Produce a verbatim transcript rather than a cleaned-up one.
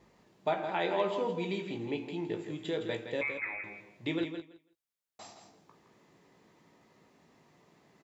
But I also believe in making the future better, developing